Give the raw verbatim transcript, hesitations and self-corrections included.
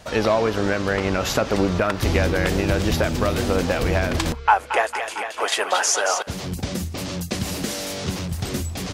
Is always remembering, you know, stuff that we've done together and, you know, just that brotherhood that we have. I've got to keep pushing myself.